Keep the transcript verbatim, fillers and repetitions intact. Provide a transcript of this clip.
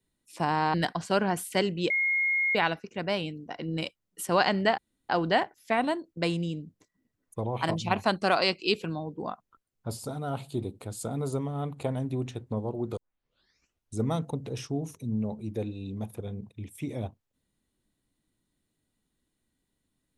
فإن أثرها السلبي على فكرة باين، لأن سواء ده أو ده فعلا باينين. أنا صراحة مش آه. عارفة أنت رأيك إيه في الموضوع. هسا أنا أحكي لك، هسا أنا زمان كان عندي وجهة نظر وده. زمان كنت أشوف إنه إذا ال- مثلا الفئة